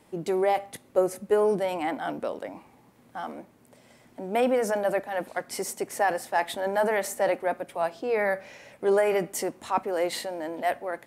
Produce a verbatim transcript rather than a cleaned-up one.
direct both building and unbuilding. Um, and maybe there's another kind of artistic satisfaction, another aesthetic repertoire here related to population and network.